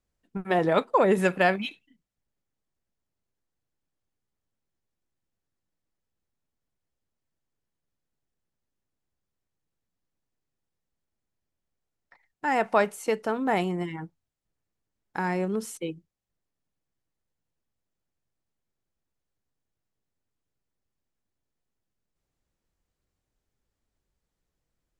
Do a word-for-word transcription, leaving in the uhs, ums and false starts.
Melhor coisa pra mim. Ah, é, pode ser também, né? Ah, eu não sei.